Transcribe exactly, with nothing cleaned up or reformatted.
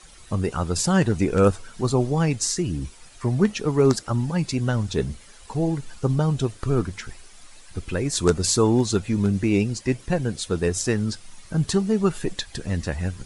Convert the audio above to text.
On the other side of the earth was a wide sea, from which arose a mighty mountain, called the Mount of Purgatory, the place where the souls of human beings did penance for their sins until they were fit to enter heaven.